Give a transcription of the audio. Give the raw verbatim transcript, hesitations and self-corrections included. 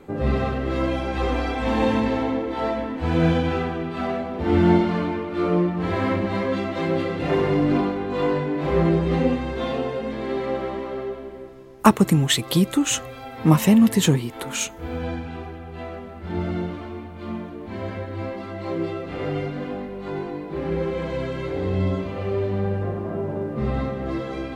Από τη μουσική τους μαθαίνω τη ζωή τους.